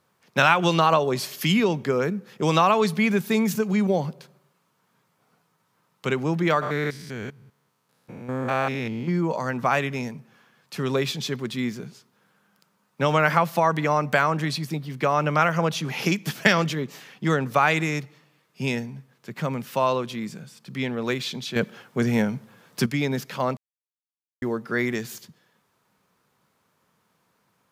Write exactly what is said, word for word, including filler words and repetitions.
Now, that will not always feel good. It will not always be the things that we want. But it will be our good. You are invited in to relationship with Jesus. No matter how far beyond boundaries you think you've gone, no matter how much you hate the boundary, you are invited in to come and follow Jesus, to be in relationship with him, to be in this context of your greatest